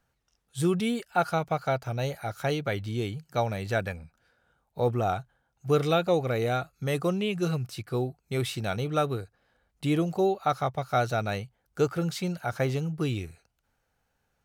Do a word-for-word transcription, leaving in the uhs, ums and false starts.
जुदि आखा-फाखा थानाय आखाय बायदियै गावनाय जादों, अब्ला बोरला गावग्राया मेगननि गोहोमथिखौ नेवसिनानैब्लाबो दिरुंखौ आखा-फाखा जानाय गोख्रोंसिन आखायजों बोयो।